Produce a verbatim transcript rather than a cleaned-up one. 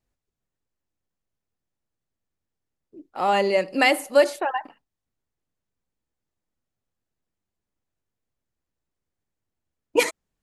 Olha, mas vou te falar.